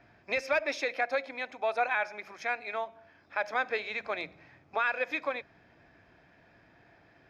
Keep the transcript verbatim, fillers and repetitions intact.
نسبت به شرکت‌هایی که میان تو بازار ارز میفروشن اینو حتما پیگیری کنید، معرفی کنید.